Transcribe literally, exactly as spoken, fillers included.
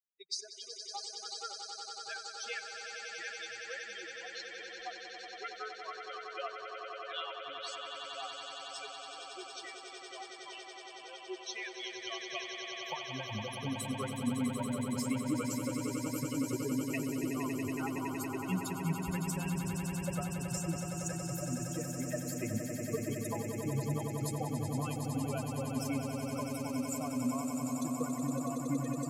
Exceptional customer service. That's Champion. Champion's brand new Lexington Touch. Quicker, marked up, done. Now for seven dollars. Champion dot com.